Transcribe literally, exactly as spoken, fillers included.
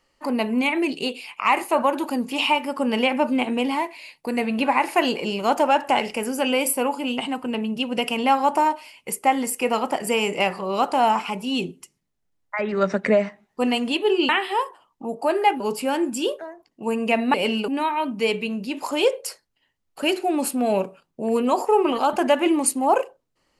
كنا بنعمل ايه؟ عارفة برضو كان في حاجة كنا لعبة بنعملها. كنا بنجيب، عارفة ال- الغطا بقى بتاع الكازوزة اللي هي الصاروخ اللي احنا كنا بنجيبه ده، كان لها غطا استانلس كده، غطا زي آه، غطا حديد. ايوه فاكراها. كنا نجيب اللي معاها، وكنا بالغطيان دي ونجمع ال- نقعد بنجيب خيط، خيط ومسمار، ونخرم الغطا ده بالمسمار.